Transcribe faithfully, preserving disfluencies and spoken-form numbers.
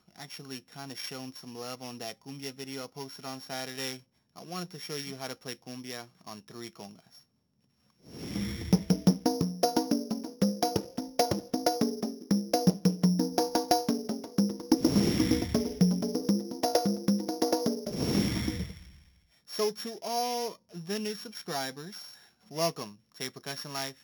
actually kind of shown some love on that cumbia video I posted on Saturday. I wanted to show you how to play cumbia on three congas. So to all the new subscribers, welcome to A Percussion Life.